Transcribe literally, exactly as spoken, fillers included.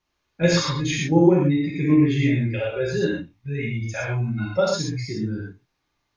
Aseqdec n wawalen itiknulujiyen deg yiɣerbazen dayen yettɛawan aṭas deg uselmed.